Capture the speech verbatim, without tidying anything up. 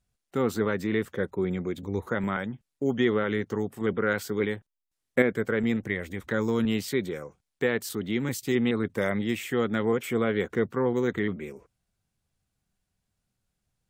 то заводили в какую-нибудь глухомань, убивали и труп выбрасывали. Этот Рамин прежде в колонии сидел, пять судимостей имел и там еще одного человека проволокой убил.